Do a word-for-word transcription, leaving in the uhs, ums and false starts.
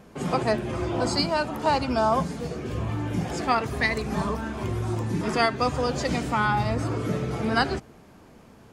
Okay, so she has a patty melt. It's called a fatty melt. These are buffalo chicken fries. And then I just